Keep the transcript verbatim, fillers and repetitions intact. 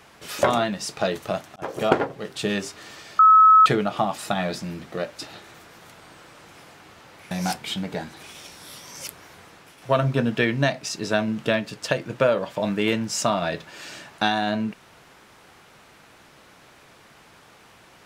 finest paper I've got, which is two and a half thousand grit. Same action again. What I'm going to do next is I'm going to take the burr off on the inside, and